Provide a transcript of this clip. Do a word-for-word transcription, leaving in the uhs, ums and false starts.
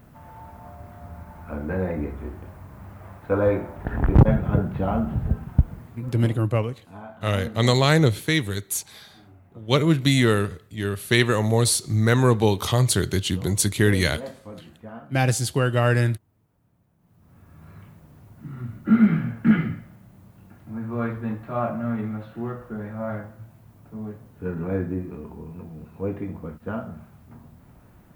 And then I get it. So I depend on chance. Dominican Republic. All right. On the line of favorites, what would be your, your favorite or most memorable concert that you've been security at? Madison Square Garden. We've always been taught, no, you must work very hard for it. So why is he waiting for chance?